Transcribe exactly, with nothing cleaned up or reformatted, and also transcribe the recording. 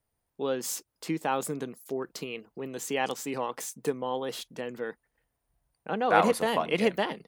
was two thousand fourteen when the Seattle Seahawks demolished Denver. Oh no, that it hit then. It game. hit then.